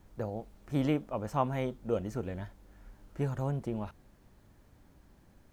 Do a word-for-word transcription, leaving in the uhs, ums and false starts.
เดี๋ยวพี่รีบเอาไปซ่อมให้ด่วนที่สุดเลยนะพี่ขอโทษจริงว่ะ